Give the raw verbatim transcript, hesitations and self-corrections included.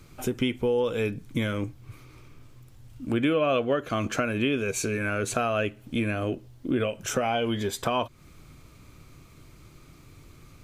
to people. It, you know, we do a lot of work on trying to do this. You know, it's not like, you know, we don't try, we just talk.